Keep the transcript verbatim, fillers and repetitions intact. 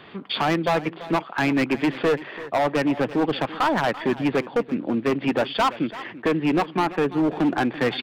scheinbar gibt es noch eine gewisse organisatorische Freiheit für diese Gruppen. Und wenn sie das schaffen, können sie nochmal versuchen, an verschiedenen